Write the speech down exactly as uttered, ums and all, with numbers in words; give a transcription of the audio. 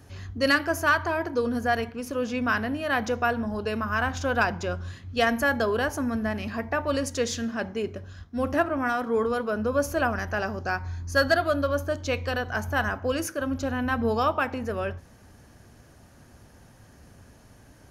दिनांक सात आठ दोन हजार एकवीस रोजी माननीय राज्यपाल महोदय महाराष्ट्र राज्य यांचा दौऱ्यासंबंधाने हट्टा पोलीस स्टेशन हद्दीत मोठ्या प्रमाणावर रोडवर बंदोबस्त लावण्यात आला होता। सदर बंदोबस्त चेक करत असताना पोलीस कर्मचाऱ्यांना भोगाव पाटीजवळ